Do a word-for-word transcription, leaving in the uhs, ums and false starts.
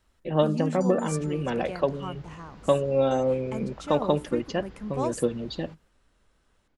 The hơn trong các bữa usual ăn nhưng mysteries mà lại began to haunt không the house, không, ờ, and không Joe không thừa chất, frequently không nhiều thừa convulsed. nhiều chất.